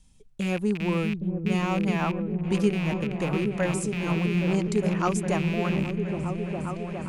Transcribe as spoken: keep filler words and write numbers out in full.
Every word, now, now, beginning at the very first, you know, when you went to the house that morning.